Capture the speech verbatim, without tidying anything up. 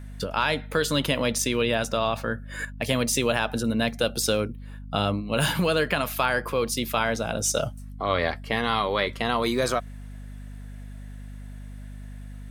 So I personally can't wait to see what he has to offer. I can't wait to see what happens in the next episode, um, what, what other kind of fire quotes he fires at us. So. Oh, yeah. Cannot wait. Cannot wait. You guys are